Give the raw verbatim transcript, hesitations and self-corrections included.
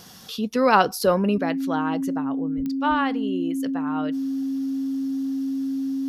he threw out so many red flags about women's bodies, about